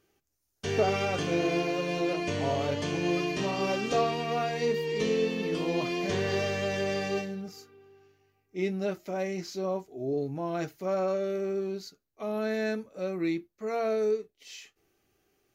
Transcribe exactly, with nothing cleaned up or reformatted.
Father, I put my life in your hands. In the face of all my foes, I am a reproach.